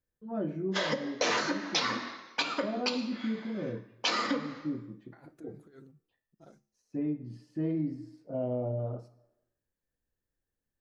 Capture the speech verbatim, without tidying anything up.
não ajuda muito. Só de pico mesmo. De pico, tipo. Ah, tranquilo. Ah. Seis, seis, uh,